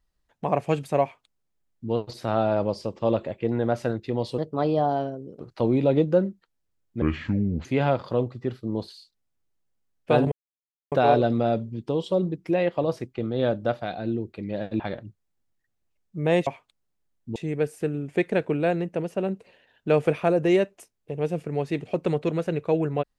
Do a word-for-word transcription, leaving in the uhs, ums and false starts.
ما اعرفهاش بصراحه. بص هبسطها لك، اكن مثلا في ماسوره ميه طويله جدا وفيها خرام كتير في النص. فانت فاهمك. اه. لما بتوصل بتلاقي خلاص الكميه الدفع قل والكميه اقل حاجه. ماشي. ماشي، بس الفكره كلها ان انت مثلا لو في الحاله ديت، يعني مثلا في المواسير بتحط موتور مثلا يقوي الميه،